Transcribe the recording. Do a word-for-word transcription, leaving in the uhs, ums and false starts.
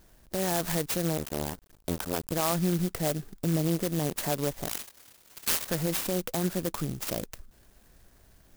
Thereof heard Sir Launcelot, and collected all whom he could, and many good knights held with him, for his sake and for the Queen's sake.